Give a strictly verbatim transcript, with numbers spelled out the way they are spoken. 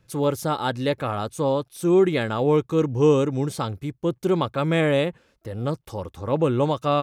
पांच वर्सां आदल्या काळाचो चड येणावळ कर भर म्हूण सांगपी पत्र म्हाका मेळ्ळें तेन्ना थरथरो भरलो म्हाका.